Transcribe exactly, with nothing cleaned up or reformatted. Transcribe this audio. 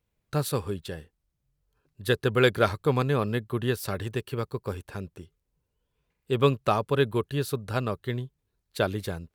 ହତାଶ ହୋଇଯାଏ, ଯେତେବେଳେ ଗ୍ରାହକମାନେ ଅନେକଗୁଡ଼ିଏ ଶାଢ଼ୀ ଦେଖିବାକୁ କହିଥାନ୍ତି ଏବଂ ତା'ପରେ ଗୋଟିଏ ସୁଦ୍ଧା ନ କିଣି ଚାଲିଯାଆନ୍ତି।